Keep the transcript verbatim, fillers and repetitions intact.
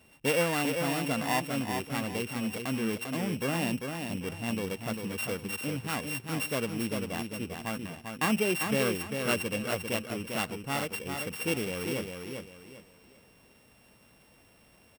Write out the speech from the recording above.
The airline plans on offering the accommodations under its own brand and would handle the customer service in-house instead of leaving that to the partner. Andre Sperry, president of JetBlue Travel Products, a subsidiary of